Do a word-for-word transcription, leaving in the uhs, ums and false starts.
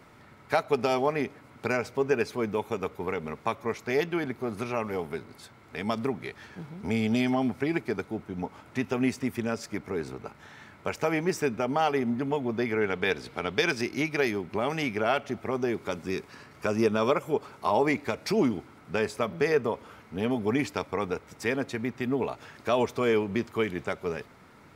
Kako da oni preraspodele svoj dohodak u vremenu? Pa kroz štednju ili kroz državne obveznice. Nema druge. Mi nemamo prilike da kupimo čitav niz tih finansijskih proizvoda. Pa šta vi mislite da mali mogu da igraju na berzi? Pa na berzi igraju glavni igrači, prodaju kad je na vrhu, a ovi kad čuju da je stampedo, ne mogu ništa prodati. Cena će biti nula, kao što je u Bitcoinu i tako dalje.